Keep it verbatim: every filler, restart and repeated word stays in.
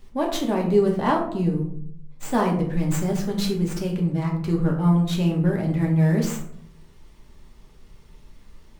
"What should I do without you?" sighed the princess when she was taken back to her own chamber and her nurse.